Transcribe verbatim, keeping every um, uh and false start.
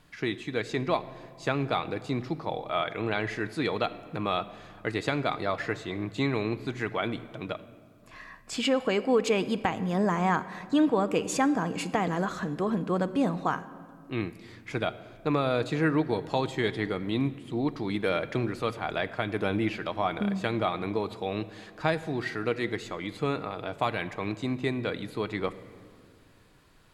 税区的现状，香港的进出口呃仍然是自由的。那么，而且香港要实行金融自治管理等等。其实回顾这一百年来啊，英国给香港也是带来了很多很多的变化。嗯，是的。那么，其实如果抛却这个民族主义的政治色彩来看这段历史的话呢，嗯、香港能够从开埠时的这个小渔村啊，来发展成今天的一座这个